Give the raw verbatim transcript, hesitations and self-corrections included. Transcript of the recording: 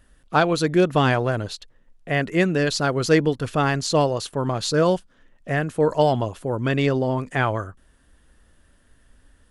I was a good violinist, and in this I was able to find solace for myself and for Alma for many a long hour.